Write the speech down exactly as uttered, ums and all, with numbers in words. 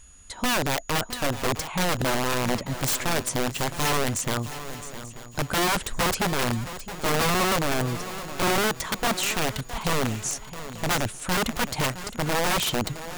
Told I ought to have been terribly annoyed at the straits in which I found myself. A girl of twenty-one, alone in the world, only a tuppence short of parents, had had a friend to protect, a relation